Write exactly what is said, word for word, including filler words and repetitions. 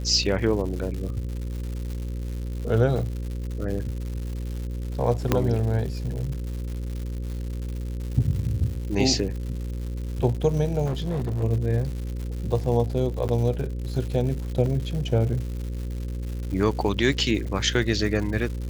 Siyahi olan galiba. Öyle mi? Aynen. Tam hatırlamıyorum ya isimleri. Neyse. Bu Doktor Man'in amacı neydi bu arada ya? Data mata yok. Adamları sırf kendini kurtarmak için mi çağırıyor? Yok, o diyor ki başka gezegenlere